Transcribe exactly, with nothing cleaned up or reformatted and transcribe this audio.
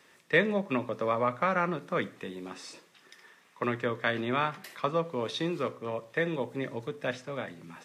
天国のことは分からぬと言っています。この教会には家族を親族を天国に送った人がいます。